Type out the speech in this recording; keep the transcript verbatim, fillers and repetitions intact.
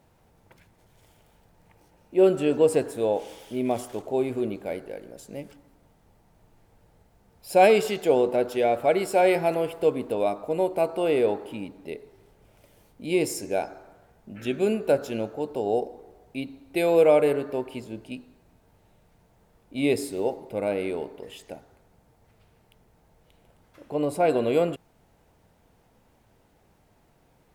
よんじゅうご節を見ますと、こういうふうに書いてありますね。祭司長たちやファリサイ派の人々はこの例えを聞いて、イエスが自分たちのことを言っておられると気づき、イエスを捕らえようとした。この最後のよんじゅう